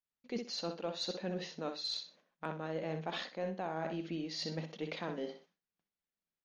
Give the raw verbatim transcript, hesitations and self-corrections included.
guto dros y penwythnos, a mae e'n fachgen da i fi sy'n medru canu.